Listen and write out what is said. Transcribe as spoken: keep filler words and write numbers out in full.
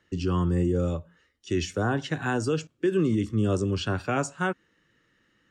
جامعه یا کشور که اعضاش بدون یک نیاز مشخص هر